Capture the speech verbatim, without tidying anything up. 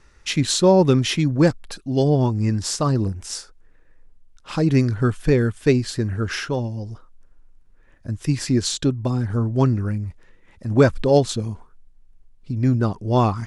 she saw them, she wept long in silence, hiding her fair face in her shawl. And Theseus stood by her wondering, and wept also, he knew not why.